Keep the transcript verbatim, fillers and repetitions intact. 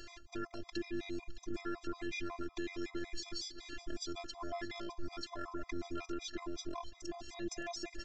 They're updating their information on a daily basis, and so that's where I go, that's where I recommend others go as well. Fantastic.